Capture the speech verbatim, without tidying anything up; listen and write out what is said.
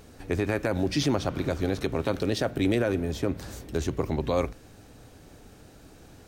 etcétera, etcétera, muchísimas aplicaciones que, por lo tanto, en esa primera dimensión del supercomputador